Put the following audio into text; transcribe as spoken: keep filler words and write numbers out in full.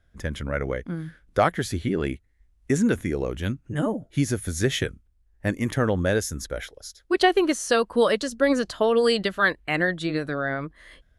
attention right away. Mm. Doctor Saheli isn't a theologian. No. He's a physician, an internal medicine specialist. Which I think is so cool. It just brings a totally different energy to the room.